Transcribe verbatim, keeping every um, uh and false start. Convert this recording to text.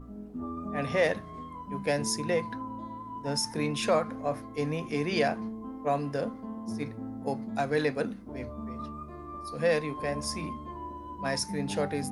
And here you can select the screenshot of any area from the available web page. So here you can see my screenshot is